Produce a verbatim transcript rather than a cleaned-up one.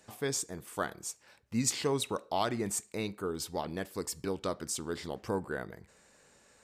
Office and Friends. These shows were audience anchors while Netflix built up its original programming.